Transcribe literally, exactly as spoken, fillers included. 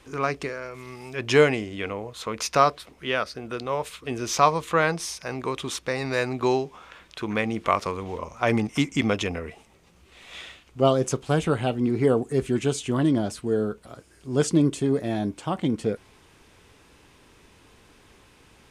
like um, a journey, you know. So it starts, yes, in the north, in the south of France, and go to Spain, then go to many parts of the world. I mean, I- imaginary. Well, it's a pleasure having you here. If you're just joining us, we're uh, listening to and talking to